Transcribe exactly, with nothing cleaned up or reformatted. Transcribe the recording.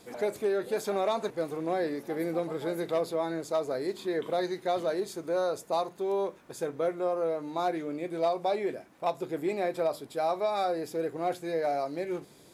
Cred că e o chestie onorantă pentru noi că vine domnul președinte Claus Iohannis azi aici. Practic azi aici se dă startul sărbărilor Marii Uniri de la Alba Iulia. Faptul că vine aici la Suceava este o recunoaștere a meriului